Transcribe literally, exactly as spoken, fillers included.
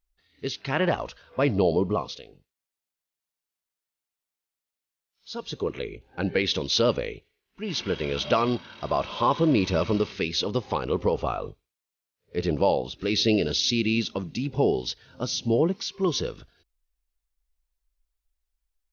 is carried out by normal blasting. Subsequently, and based on survey, pre-splitting is done about half a meter from the face of the final profile. It involves placing in a series of deep holes a small explosive